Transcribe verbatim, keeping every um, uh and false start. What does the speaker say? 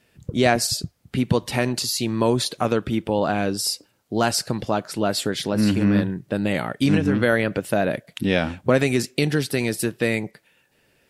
yes, people tend to see most other people as less complex, less rich, less mm-hmm. human than they are, even mm-hmm. if they're very empathetic. Yeah. What I think is interesting is to think